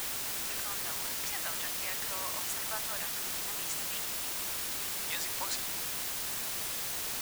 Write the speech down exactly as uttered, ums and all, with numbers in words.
Wyglądał równie dobrze jako obserwatora, który był na miejscu. Język polski.